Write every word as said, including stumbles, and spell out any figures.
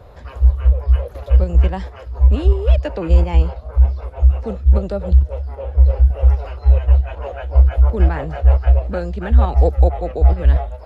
เบิ่งทีละนี่ตัวตัวใหญ่ๆพุ่นเบิ่งตัวพุ่นพุ่นบานเบิ่งที่มันห่ออบอบอบอบอยู่นะ